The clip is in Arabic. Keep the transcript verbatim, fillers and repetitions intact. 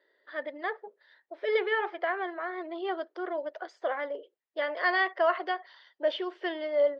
خدمناها، وفي اللي بيعرف يتعامل معاها إن هي بتضره وبتأثّر عليه، يعني أنا كواحدة باشوف ال